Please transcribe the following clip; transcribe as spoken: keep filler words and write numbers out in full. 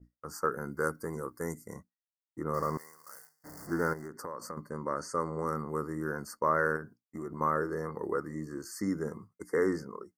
a certain depth in your thinking. You know what I mean? Like, you're going to get taught something by someone, whether you're inspired, you admire them, or whether you just see them occasionally.